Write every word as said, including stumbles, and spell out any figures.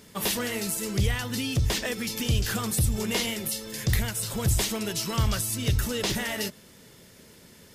My friends, in reality, everything comes to an end. Consequences from the drama, see a clear pattern.